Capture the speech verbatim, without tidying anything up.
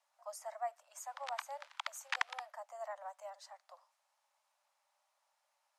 zerbait izango bazen ezin genuen katedral batean sartu.